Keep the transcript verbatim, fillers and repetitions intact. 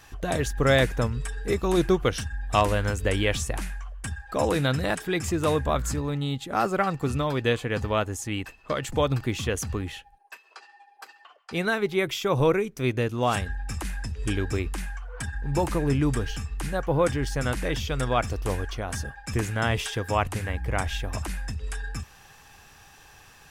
Та й з проектом. І коли тупиш, але не здаєшся. Коли на Нетфліксі залипав цілу ніч, а зранку знову йдеш рятувати світ, хоч подумки ще спиш. І навіть якщо горить твій дедлайн, люби. Бо коли любиш, не погоджуєшся на те, що не варто твого часу. Ти знаєш, що вартий найкращого.